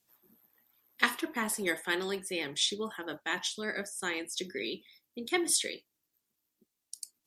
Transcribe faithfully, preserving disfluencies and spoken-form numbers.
After passing her final exam she will have a Bachelor of Science degree in chemistry.